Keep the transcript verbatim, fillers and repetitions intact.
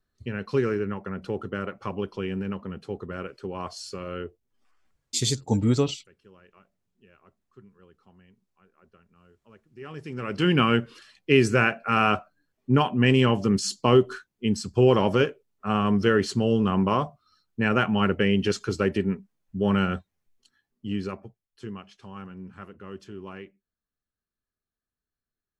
you know, clearly they're not going to talk about it publicly, and they're not going to talk about it to us. So شاشة كمبيوتر. Speculate. I, yeah, I couldn't really comment. I, I don't know. Like the only thing that I do know is that uh, not many of them spoke in support of it. Um, very small number. Now that might have been just because they didn't want to use up too much time and have it go too late.